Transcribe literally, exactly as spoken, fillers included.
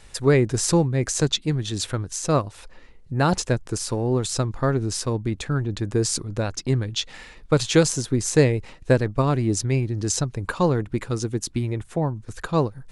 this way the soul makes such images from itself, not that the soul or some part of the soul be turned into this or that image, but just as we say that a body is made into something colored because of its being informed with color.